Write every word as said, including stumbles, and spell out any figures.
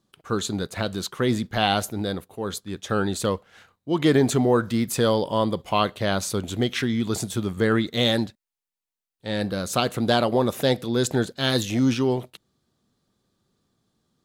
person that's had this crazy past, and then of course the attorney. So we'll get into more detail on the podcast. So just make sure you listen to the very end. And uh, aside from that, I want to thank the listeners as usual.